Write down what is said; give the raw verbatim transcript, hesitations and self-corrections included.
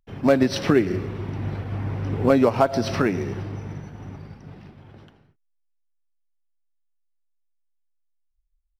when it's free, when your heart is free.